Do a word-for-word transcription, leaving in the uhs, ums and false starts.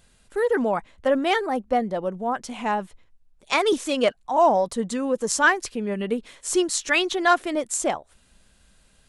Furthermore, that a man like Benda would want to have anything at all to do with the science community seems strange enough in itself.